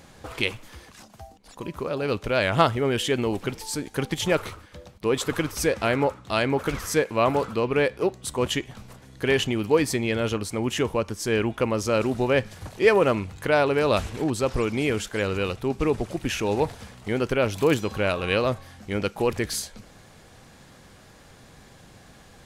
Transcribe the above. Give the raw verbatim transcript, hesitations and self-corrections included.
Okej. Koliko ovaj level traje? Aha, imam još jednu ovu krtičnjak. Dođite krtice, ajmo, ajmo krtice, vamo, dobro je. Up, skoči. Crash ni u dvojici nije nažalost naučio hvatat se rukama za rubove. I evo nam kraja levela. U, zapravo nije još kraja levela. Tu prvo pokupiš ovo i onda trebaš doći do kraja levela. I onda Cortex